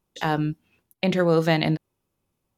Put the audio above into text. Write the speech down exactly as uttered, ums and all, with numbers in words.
um, interwoven in